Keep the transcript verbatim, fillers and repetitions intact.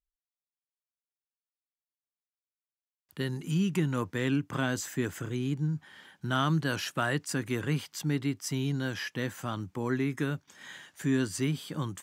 Den Ig-Nobelpreis für Frieden nahm der Schweizer Gerichtsmediziner Stefan Bolliger für sich und